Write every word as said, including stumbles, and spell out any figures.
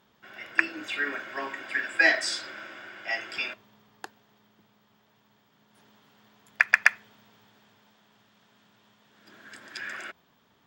and eaten through and broken through the fence, and came.